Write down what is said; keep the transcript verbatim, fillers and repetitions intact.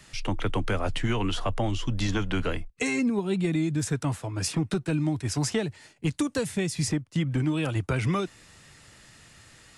tant que la température ne sera pas en dessous de dix-neuf degrés. Et nous régaler de cette information totalement essentielle et tout à fait susceptible de nourrir les pages mode